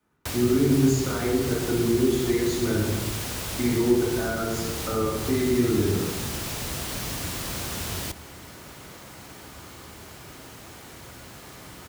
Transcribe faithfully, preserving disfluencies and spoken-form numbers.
During his time as a new statesman, he wrote as a fabian letter.